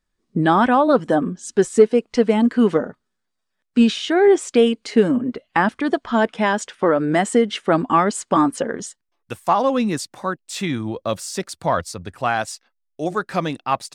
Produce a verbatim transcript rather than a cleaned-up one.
not all of them specific to Vancouver. Be sure to stay tuned after the podcast for a message from our sponsors. The following is part two of six parts of the class, Overcoming Obstacles